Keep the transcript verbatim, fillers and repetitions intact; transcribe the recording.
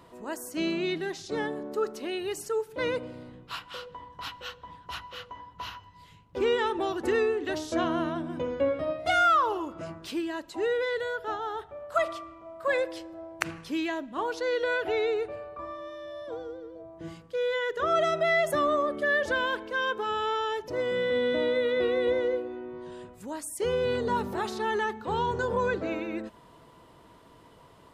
Voici le chien tout essoufflé qui a mordu le chat. Miaou! Qui a tué le rat. Quick, quick! Qui a mangé le riz. Mmh. Qui est dans la maison que Jacques a bâtie. Voici la vache à la corne roulée.